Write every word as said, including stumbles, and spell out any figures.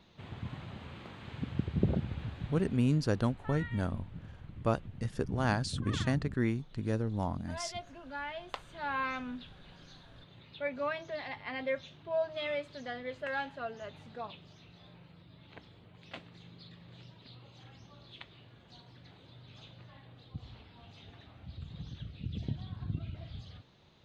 What it means I don't quite know, but if it lasts, we shan't agree together long, I see. Alright, let's go guys. Um, we're going to another pool nearest to the restaurant, so let's go.